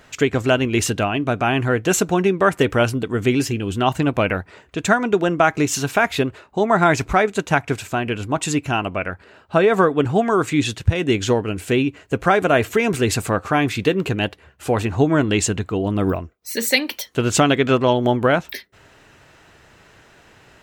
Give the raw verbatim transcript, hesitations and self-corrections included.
streak of letting Lisa down by buying her a disappointing birthday present that reveals he knows nothing about her. Determined to win back Lisa's affection, Homer hires a private detective to find out as much as he can about her. However, when Homer refuses to pay the exorbitant fee, the private eye frames Lisa for a crime she didn't commit, forcing Homer and Lisa to go on the run. Succinct. Did it sound like I did it all in one breath?